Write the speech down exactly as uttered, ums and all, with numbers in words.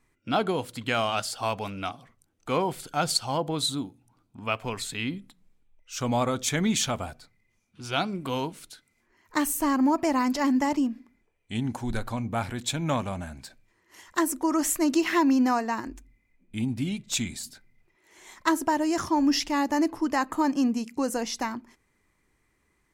نگفت یا اصحاب النار، گفت اصحاب الزو و پرسید شما را چه می شود؟ زن گفت از سرما به رنج اندریم. این کودکان بهر چه نالانند؟ از گرسنگی همین نالند. این دیگ چیست؟ از برای خاموش کردن کودکان این دیگ گذاشتم.